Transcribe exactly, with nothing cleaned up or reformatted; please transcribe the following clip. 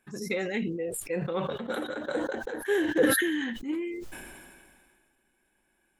もしれないんですけど。ね